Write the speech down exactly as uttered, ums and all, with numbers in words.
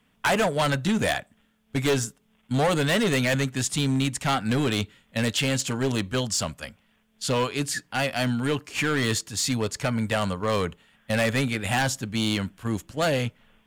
I don't want to do that because more than anything, I think this team needs continuity and a chance to really build something. So it's I, I'm real curious to see what's coming down the road, and I think it has to be improved play